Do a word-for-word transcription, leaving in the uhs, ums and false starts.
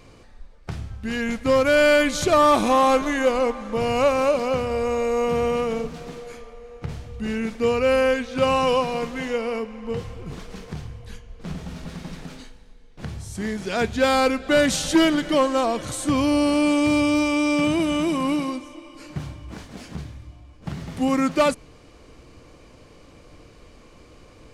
Bir done şahanıyım ben, bir done şahanıyım ben. Siz eğer beş yıl konaksız burada